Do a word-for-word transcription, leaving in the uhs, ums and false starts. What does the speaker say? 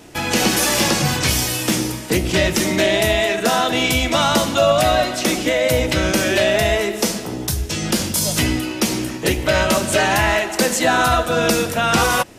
Ik geef u meer dan iemand ooit gegeven heeft. Ik ben altijd met jou begaan.